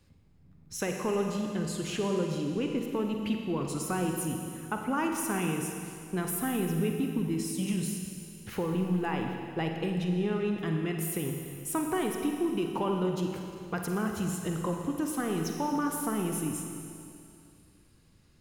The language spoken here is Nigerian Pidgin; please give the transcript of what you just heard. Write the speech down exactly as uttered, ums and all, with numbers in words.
psychology and sociology wey dey study people and society. Applied science na science wey people dey use for real life, like engineering and medicine. Sometimes people dey call logic, mathematics and computer science formal sciences.